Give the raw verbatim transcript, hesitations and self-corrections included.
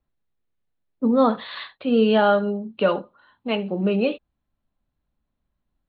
Đúng rồi. Thì, ờm, kiểu, ngành của mình ấy